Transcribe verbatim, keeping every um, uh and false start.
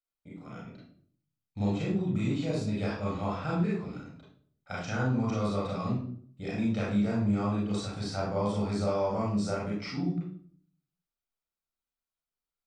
می‌کنند. ممکن بود به یکی از نگهبانها حمله کنند. هرچند مجازات آن یعنی دویدن میان دو صف سرباز و هزاران ضرب چوب